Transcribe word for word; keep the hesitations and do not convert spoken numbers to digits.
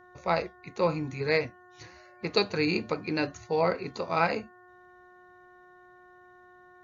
five. Ito hindi rin. Ito three. Pag in-add four, ito ay